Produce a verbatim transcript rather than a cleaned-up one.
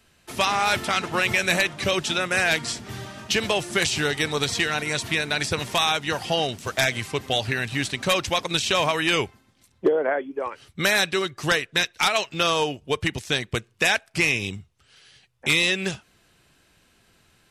Five, time to bring in the head coach of them Ags, Jimbo Fisher, again with us here on E S P N ninety-seven point five, your home for Aggie football here in Houston. Coach, welcome to the show. How are you? Good. How you doing? Man, doing great. Man, I don't know what people think, but that game in